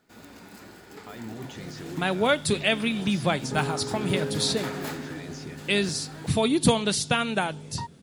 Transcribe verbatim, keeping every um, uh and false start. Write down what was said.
My word to every Levite that has come here to sing is for you to understand that